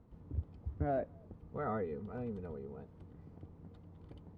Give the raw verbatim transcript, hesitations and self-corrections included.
Right. Where are you? I don't even know where you went.